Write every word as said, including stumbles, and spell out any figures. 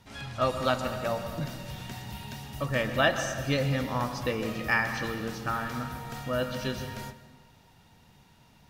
Oh, that's gonna kill. Okay, let's get him off stage actually this time. Let's just